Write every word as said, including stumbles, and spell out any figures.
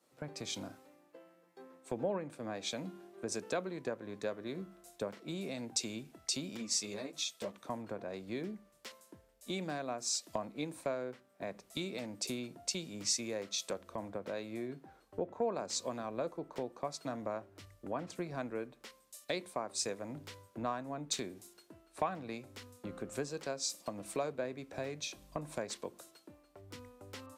practitioner. For more information, visit w w w dot e n t tech dot com dot a u, email us on info at e n t tech dot com dot a u, or call us on our local call cost number one three hundred, eight five seven, nine one two. Finally, you could visit us on the Flow Baby page on Facebook.